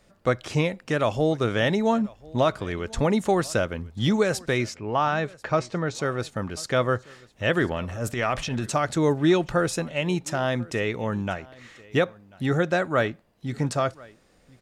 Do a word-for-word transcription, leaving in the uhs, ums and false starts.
but can't get a hold of anyone? Luckily, with twenty-four seven U S-based live customer service from Discover, everyone has the option to talk to a real person anytime, day or night. Yep, you heard that right. You can talk